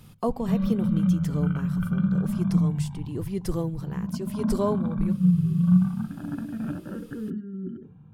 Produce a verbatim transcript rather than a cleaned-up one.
Ook al heb je nog niet die droombaan gevonden, of je droomstudie, of je droomrelatie, of je droomhobby.